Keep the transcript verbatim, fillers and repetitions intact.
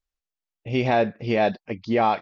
He had he had a Gyak